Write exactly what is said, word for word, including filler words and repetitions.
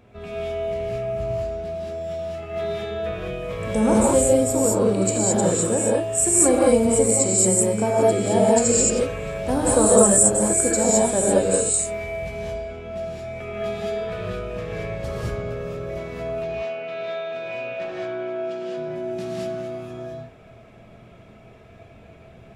Daha sayısız uygucu harcacılığı, sık mekanizm içerisinde katladığı gerçeklik, daha sonrasında sıkıca tarıyoruz.